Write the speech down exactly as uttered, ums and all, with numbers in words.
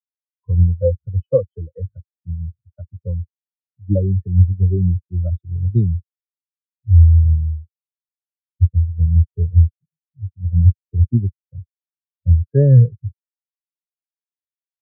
כל מיני בעיות חדשות של איך אתה פתאום דליים של מבוגרים מסביבה של ילדים. אז באמת ברמה ספקולטיבית. אני רוצה